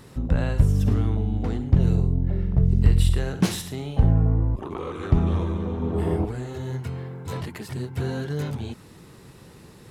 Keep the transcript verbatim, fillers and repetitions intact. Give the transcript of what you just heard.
Bathroom window, etched out the steam. And when I took a step out of me.